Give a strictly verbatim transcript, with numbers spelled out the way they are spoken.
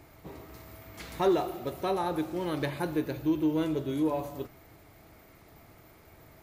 هلا بالطلعه بيكون عم بيحدد حدوده وين بده يوقف.